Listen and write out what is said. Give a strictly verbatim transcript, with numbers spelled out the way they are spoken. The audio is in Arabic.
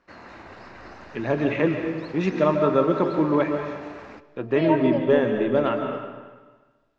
الهادي الحلو مفيش الكلام ده، ده الميك اب كله وحش. صدقني، وبيبان بيبان عليه.